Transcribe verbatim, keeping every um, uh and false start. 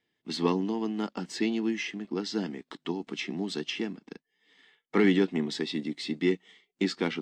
взволнованно оценивающими глазами, кто, почему, зачем это. Проведет мимо соседей к себе и скажет: